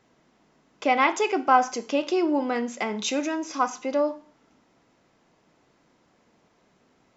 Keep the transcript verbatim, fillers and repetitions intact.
Can I take a bus to K K Women's and Children's Hospital?